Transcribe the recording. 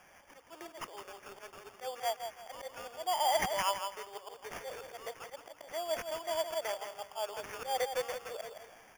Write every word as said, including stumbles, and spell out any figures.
ومن المسؤول في هذه الدولة التي ملأ أسرعهم بالوقود السائل التي لم تتجاوز لونها سنة، قالوا بسيارة